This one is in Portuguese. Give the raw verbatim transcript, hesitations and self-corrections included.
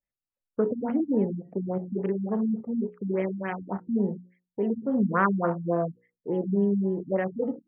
Foi tudo horrível, como é que ele brigava muito com isso, ele era assim, ele fumava, ele era todo